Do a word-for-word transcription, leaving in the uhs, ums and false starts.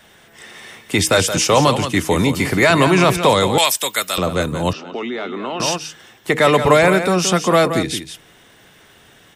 Και η στάση του σώματος και η φωνή και η χρειά, νομίζω αυτό. Εγώ αυτό καταλαβαίνω ως πολύ αγνός και καλοπροαίρετος ακροατής.